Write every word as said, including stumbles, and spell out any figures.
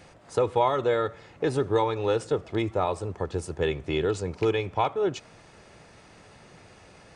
So far, there is a growing list of three thousand participating theaters, including popular